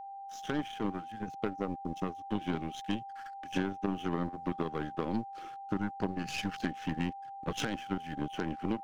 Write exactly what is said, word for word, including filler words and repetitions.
Z częścią rodziny spędzam ten czas w Buzie Ruskiej, gdzie zdążyłem wybudować dom, który pomieścił w tej chwili no, część rodziny, część wnuków,